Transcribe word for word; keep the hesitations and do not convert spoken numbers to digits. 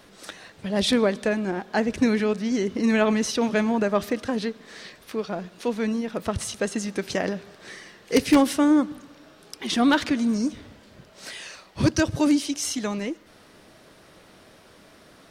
Voilà, Joe Walton avec nous aujourd'hui et, et nous la remercions vraiment d'avoir fait le trajet pour, pour venir participer à ces Utopiales. Et puis enfin, Jean-Marc Ligny, auteur prolifique s'il en est,